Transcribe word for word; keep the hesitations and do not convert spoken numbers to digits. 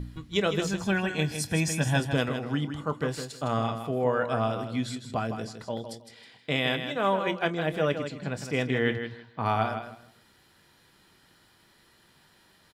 You know, you this know, is clearly a space that has been repurposed uh, for uh, use by this cult. And, you know, I, I mean, I feel like it's kind of standard... Uh,